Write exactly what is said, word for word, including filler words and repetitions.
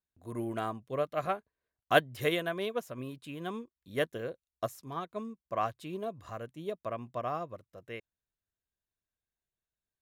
गुरूणां पुरतः अध्ययनमेव समीचीनं यत् अस्माकं प्राचीनभारतीयपरम्परा वर्तते